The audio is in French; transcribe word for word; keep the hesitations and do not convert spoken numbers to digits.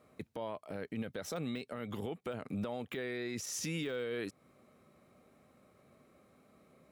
et pas euh, une personne, mais un groupe. Donc, euh, si... Euh,